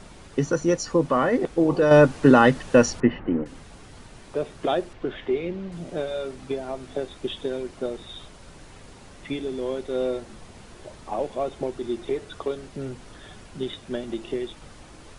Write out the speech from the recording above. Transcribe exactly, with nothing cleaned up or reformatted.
Ist das jetzt vorbei oder bleibt das bestehen? Das bleibt bestehen. Wir haben festgestellt, dass viele Leute auch aus Mobilitätsgründen nicht mehr in die Kirche